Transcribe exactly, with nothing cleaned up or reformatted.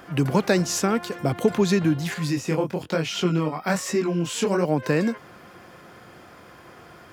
de Bretagne cinq m'a proposé de diffuser ces reportages sonores assez longs sur leur antenne.